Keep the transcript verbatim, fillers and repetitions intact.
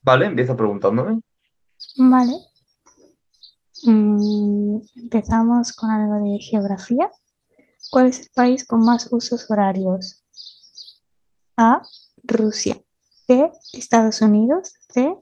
Vale, empieza preguntándome. Vale. Mm, empezamos con algo de geografía. ¿Cuál es el país con más usos horarios? A, Rusia. B, Estados Unidos. C,